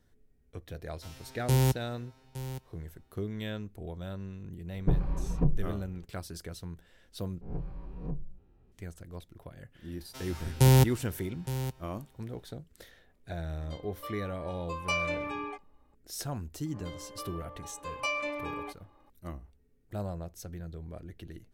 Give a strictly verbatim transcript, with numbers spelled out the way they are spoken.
uppträtt i Allsång på Skansen, sjunger för kungen, påven, you name it. Det är ja. väl den klassiska som som Tensta Gospel Choir. Just det. Det är gjort en film ja. om det också. Uh, och flera av uh, samtidens stora artister står det också. Ja. Bland annat Sabina Dumba, Lykke Li.